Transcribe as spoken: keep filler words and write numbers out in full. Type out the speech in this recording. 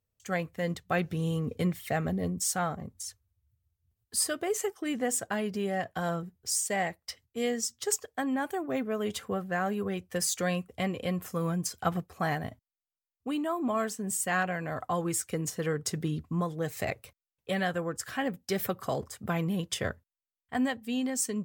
strengthened by being in feminine signs. So basically, this idea of sect is just another way really to evaluate the strength and influence of a planet. We know Mars and Saturn are always considered to be malefic, in other words, kind of difficult by nature, and that Venus and